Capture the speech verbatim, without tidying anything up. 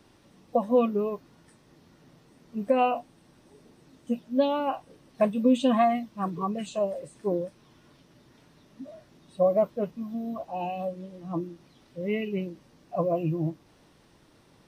बहुत लोग उनका कितना कंट्रीब्यूशन है, हम हमेशा इसको स्वागत करती हूँ और हम रियली आभारी हूँ।